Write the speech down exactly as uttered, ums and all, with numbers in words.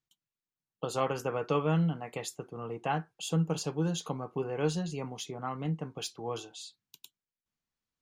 Les obres de Beethoven en aquesta tonalitat són percebudes com a poderoses i emocionalment tempestuoses.